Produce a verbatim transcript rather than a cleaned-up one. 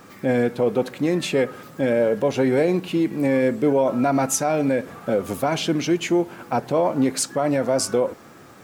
to dotknięcie Bożej ręki było namacalne w waszym życiu, a to niech skłania was do